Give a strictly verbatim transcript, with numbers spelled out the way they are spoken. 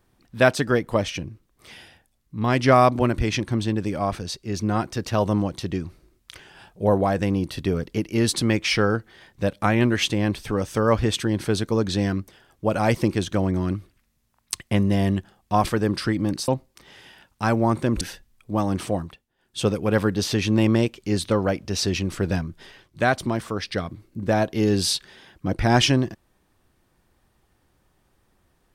That's a great question. My job when a patient comes into the office is not to tell them what to do or why they need to do it. It is to make sure that I understand through a thorough history and physical exam what I think is going on, and then offer them treatments. I want them to be well informed so that whatever decision they make is the right decision for them. That's my first job. That is my passion.